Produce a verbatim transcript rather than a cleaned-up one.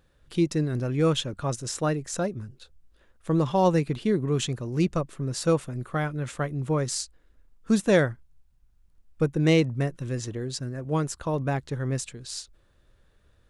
Keaton and Alyosha caused a slight excitement. From the hall they could hear Grushenka leap up from the sofa and cry out in a frightened voice, "Who's there?" But the maid met the visitors and at once called back to her mistress.